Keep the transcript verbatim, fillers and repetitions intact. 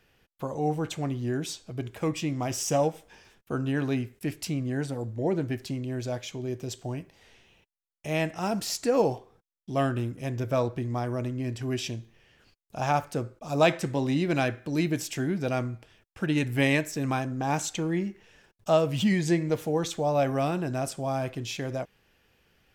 for over twenty years. I've been coaching myself for nearly fifteen years, or more than fifteen years actually at this point. And I'm still learning and developing my running intuition. I have to, I like to believe, and I believe it's true, that I'm pretty advanced in my mastery of using the force while I run. And that's why I can share that.